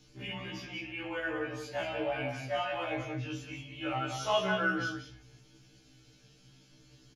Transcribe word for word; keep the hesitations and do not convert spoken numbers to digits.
People just need to be aware of the scallywags. Scallywags are just the uh, southerners